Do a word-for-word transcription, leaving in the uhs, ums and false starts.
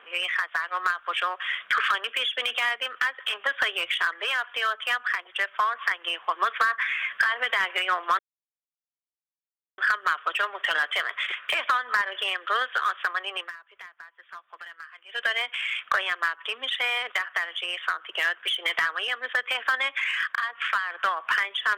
این خزر رو موج و طوفانی پیش بینی کردیم. از امروز یک شنبه هفته آتی هم خلیج فارس، سنگین هرمز و غرب دریای عمان هم موج متلاطمه. تهران برای امروز آسمانی نیمه ابری در بعضی ساعات غبار محلی رو داره، گاهی هم ابری میشه. ده درجه سانتیگراد پیشینه دمای امروز تهران. از فردا پنجشنبه